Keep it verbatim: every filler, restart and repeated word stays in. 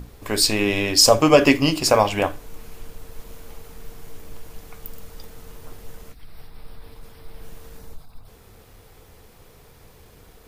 Donc c'est un peu ma technique et ça marche bien.